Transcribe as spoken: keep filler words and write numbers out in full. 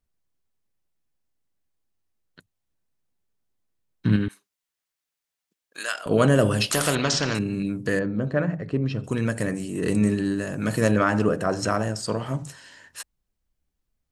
مم. لا، وانا لو هشتغل مثلا بمكنه اكيد مش هتكون المكنه دي، لان المكنه اللي معايا دلوقتي عزيزه عليا الصراحه.